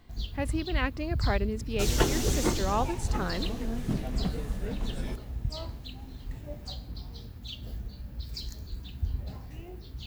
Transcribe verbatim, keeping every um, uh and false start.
Has he been acting a part in his behavior to your sister all this time?